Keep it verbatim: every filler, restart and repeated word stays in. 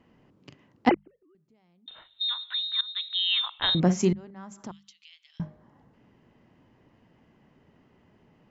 And Barcelona star together.